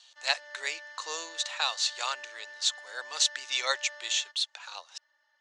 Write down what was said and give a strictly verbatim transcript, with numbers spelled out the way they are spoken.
That great closed house yonder in the square must be the Archbishop's palace.